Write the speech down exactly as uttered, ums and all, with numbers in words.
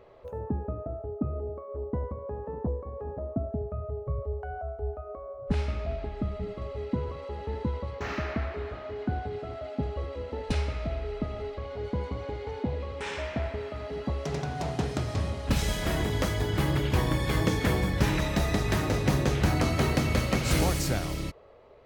Smart Sound.